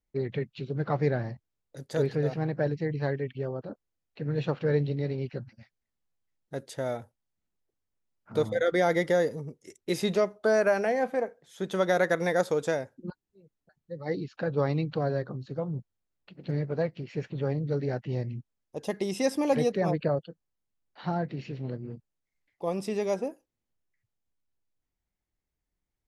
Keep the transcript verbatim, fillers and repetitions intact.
Related चीजों में काफी रहा है। अच्छा तो इस वजह अच्छा। से मैंने पहले से डिसाइडेड किया हुआ था कि मुझे सॉफ्टवेयर इंजीनियरिंग ही करनी है। अच्छा, तो हाँ। फिर अभी आगे क्या, इसी जॉब पे रहना है या फिर स्विच वगैरह करने का सोचा है? नहीं, अरे भाई इसका ज्वाइनिंग तो आ जाए कम से कम, क्योंकि तुम्हें पता है टीसीएस की ज्वाइनिंग जल्दी आती है नहीं। अच्छा, टीसीएस में लगी है देखते हैं अभी तुम्हारी? क्या होता है। हाँ टीसीएस में लगी है। कौन सी जगह से?